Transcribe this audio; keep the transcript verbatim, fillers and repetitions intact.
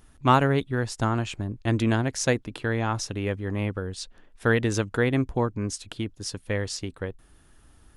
Moderate your astonishment, and do not excite the curiosity of your neighbors, for it is of great importance to keep this affair secret.